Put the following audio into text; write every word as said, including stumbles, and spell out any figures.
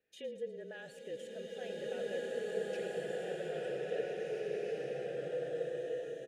Christians in Damascus complained about their cruel treatment of the Muslim